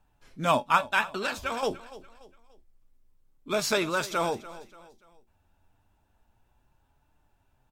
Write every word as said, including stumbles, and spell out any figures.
No, I, I, Lester Holt. Let's say Lester Holt.